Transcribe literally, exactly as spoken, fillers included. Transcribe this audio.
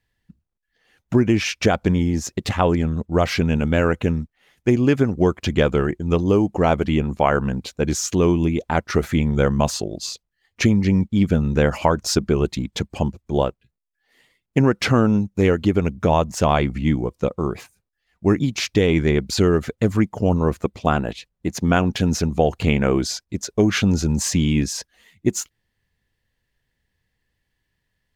British, Japanese, Italian, Russian, and American, they live and work together in the low-gravity environment that is slowly atrophying their muscles, changing even their heart's ability to pump blood. In return, they are given a God's eye view of the Earth, where each day they observe every corner of the planet, its mountains and volcanoes, its oceans and seas, its